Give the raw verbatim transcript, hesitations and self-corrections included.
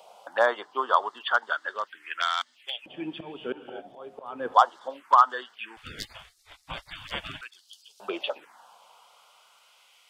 咧，亦都有啲親人喺嗰邊啊。穿抽水過開關咧，反而通關咧要仲未曾。